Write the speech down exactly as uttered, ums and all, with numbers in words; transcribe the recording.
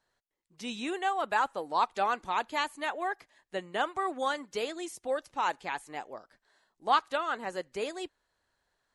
Do you know about the Locked On Podcast Network, the number one daily sports podcast network? Locked On has a daily